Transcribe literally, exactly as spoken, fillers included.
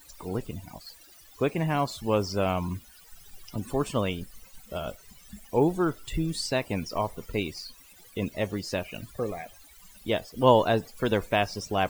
Glickenhaus. Glickenhaus was, um, unfortunately, uh, over two seconds off the pace in every session. Per lap. Yes. Well, as for their fastest lap